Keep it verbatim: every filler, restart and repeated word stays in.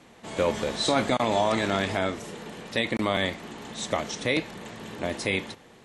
build this. So I've gone along and I have taken my Scotch tape and I taped